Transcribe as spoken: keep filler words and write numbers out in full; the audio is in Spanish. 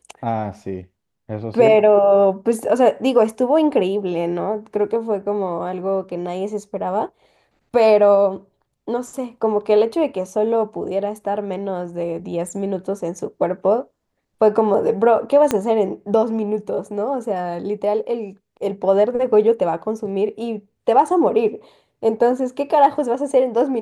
Ah, sí, eso sí. Pero, pues, o sea, digo, estuvo increíble, ¿no? Creo que fue como algo que nadie se esperaba, pero, no sé, como que el hecho de que solo pudiera estar menos de diez minutos en su cuerpo, fue como de, bro, ¿qué vas a hacer en dos minutos, no? O sea, literal, el, el poder de Goyo te va a consumir y te vas a morir. Entonces, ¿qué carajos vas a hacer en dos